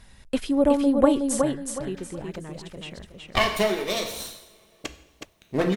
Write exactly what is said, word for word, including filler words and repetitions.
If you would only wait, wait, pleaded the agonized Fisher. I'll tell you this. When you